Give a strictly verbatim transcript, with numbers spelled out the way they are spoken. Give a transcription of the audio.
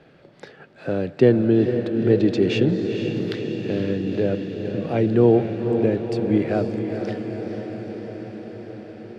uh, ten minute meditation, and uh, I know that we have